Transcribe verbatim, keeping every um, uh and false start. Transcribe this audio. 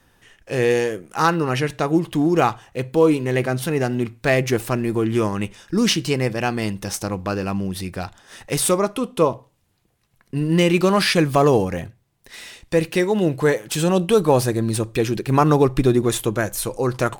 eh, hanno una certa cultura e poi nelle canzoni danno il peggio e fanno i coglioni. Lui ci tiene veramente a sta roba della musica e soprattutto ne riconosce il valore, perché comunque ci sono due cose che mi sono piaciute, che mi hanno colpito di questo pezzo, oltre a